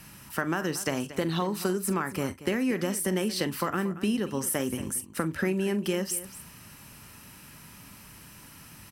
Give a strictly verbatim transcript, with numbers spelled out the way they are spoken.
For Mother's Day, then Whole Foods Market. They're your destination for unbeatable savings, from premium gifts